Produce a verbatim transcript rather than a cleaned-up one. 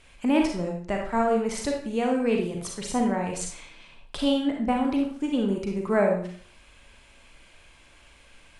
An antelope that probably mistook the yellow radiance for sunrise came bounding fleetingly through the grove.